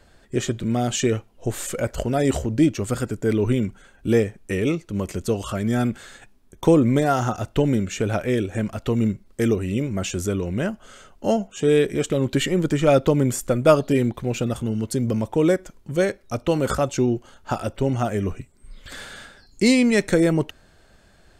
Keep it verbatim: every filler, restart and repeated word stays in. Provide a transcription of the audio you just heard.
יש את מה שהתכונה הייחודית שהופכת את אלוהים לאל, זאת אומרת לצורך העניין, כל מאה האטומים של האל הם אטומים אלוהיים, מה שזה לא אומר, או שיש לנו תשעים ותשעה אטומים סטנדרטיים, כמו שאנחנו מוצאים במקולת, ואטום אחד שהוא האטום האלוהי. אם יקיים אותו,